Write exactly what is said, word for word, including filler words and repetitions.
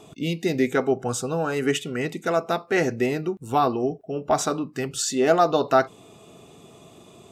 e entender que a poupança não é investimento e que ela está perdendo valor com o passar do tempo se ela adotar